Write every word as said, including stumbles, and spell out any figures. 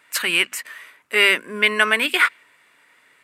trielt. Øh, men når man ikke